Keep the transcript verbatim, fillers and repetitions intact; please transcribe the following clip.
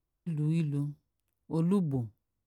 ilu ilu olugbo